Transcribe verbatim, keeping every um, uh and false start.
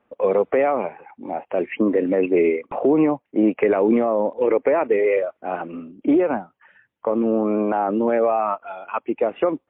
Europea hasta el fin del mes de junio y que la Unión Europea debe um, ir con una nueva uh, aplicación